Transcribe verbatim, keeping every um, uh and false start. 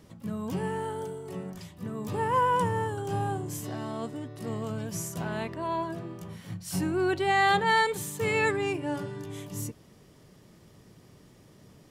Noel, Noel, El Salvador, Saigon, Sudan and Syria.